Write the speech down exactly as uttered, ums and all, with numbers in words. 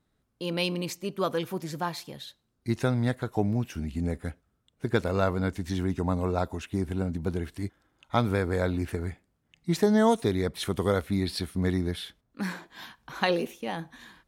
Είμαι η μνηστή του αδελφού της Βάσιας. Ήταν μια κακομούτσουνη γυναίκα. Δεν καταλάβαινα τι της βρήκε ο Μανολάκος και ήθελε να την παντρευτεί. Αν βέβαια αλήθευε. Είστε νεότεροι από τις φωτογραφίες της εφημερίδες. Αλήθεια.